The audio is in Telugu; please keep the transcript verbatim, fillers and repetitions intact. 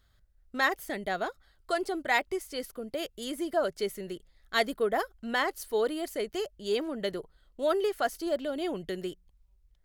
మ్యాథ్స్ అంటావా, కొంచెం ప్రాక్టీస్ చేసుకుంటే ఈజీగా వచ్చేసింది. అది కూడా మ్యాథ్స్ ఫోర్ ఇయర్స్ అయితే ఏం ఉండదు, ఓన్లీ ఫస్ట్ ఇయర్లోనే ఉంటుంది.